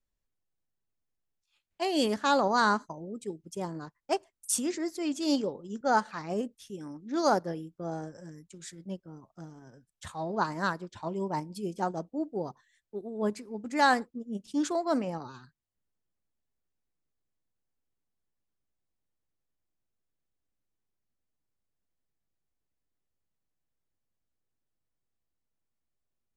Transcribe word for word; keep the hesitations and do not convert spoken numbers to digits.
哎，哈喽啊，好久不见了。哎，其实最近有一个还挺热的一个呃，就是那个呃潮玩啊，就潮流玩具，叫做布布。我我我知我不知道你你听说过没有啊？